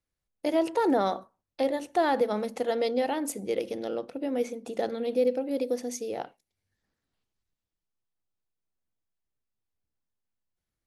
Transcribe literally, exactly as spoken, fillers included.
In realtà no, in realtà devo ammettere la mia ignoranza e dire che non l'ho proprio mai sentita, non ho idea proprio di cosa sia.